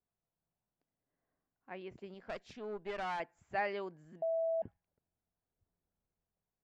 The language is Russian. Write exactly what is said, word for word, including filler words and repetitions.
А если не хочу убирать? Салют, Сбер.